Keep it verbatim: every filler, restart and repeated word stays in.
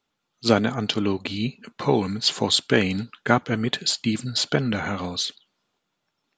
Seine Anthologie "Poems for Spain" gab er mit Stephen Spender heraus.